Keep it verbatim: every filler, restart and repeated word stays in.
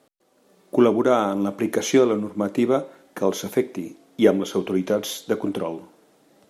Col·laborar en l'aplicació de la normativa que els afecti i amb les autoritats de control.